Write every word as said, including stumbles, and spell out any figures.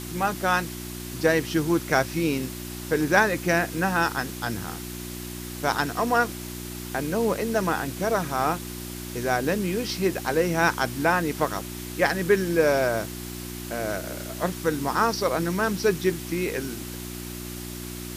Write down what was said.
ما كان جايب شهود كافيين، فلذلك نهى عن عنها. فعن عمر أنه إنما أنكرها إذا لم يشهد عليها عدلان فقط، يعني بالعرف المعاصر أنه ما مسجل في